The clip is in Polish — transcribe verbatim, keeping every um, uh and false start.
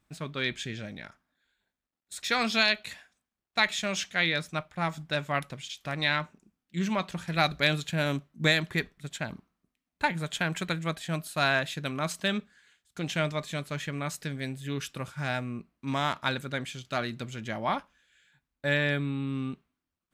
są do jej przejrzenia. Z książek, ta książka jest naprawdę warta przeczytania. Już ma trochę lat, bo ja zacząłem, bo ja zacząłem, tak, zacząłem czytać w dwa tysiące siedemnastym, skończyłem w dwa tysiące osiemnastym, więc już trochę ma, ale wydaje mi się, że dalej dobrze działa. Um,